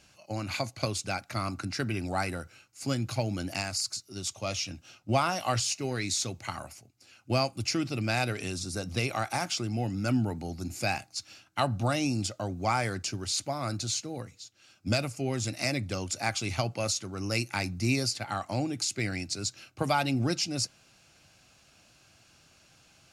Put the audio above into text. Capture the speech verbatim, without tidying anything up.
on HuffPost dot com, contributing writer Flynn Coleman asks this question: why are stories so powerful? Well, the truth of the matter is, is that they are actually more memorable than facts. Our brains are wired to respond to stories. Metaphors and anecdotes actually help us to relate ideas to our own experiences, providing richness